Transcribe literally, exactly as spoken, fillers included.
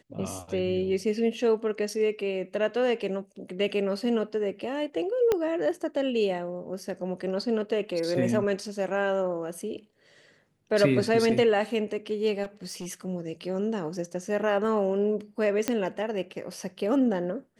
Ay, Este, y sí es un Dios. show porque así de que trato de que no, de que no se note de que, ay, tengo un lugar hasta tal día, o, o sea, como que no se note de que en ese Sí, momento está cerrado o así. Pero sí, pues sí, obviamente sí. la gente que llega, pues sí es como de qué onda, o sea, está cerrado un jueves en la tarde, que, o sea, qué onda, ¿no?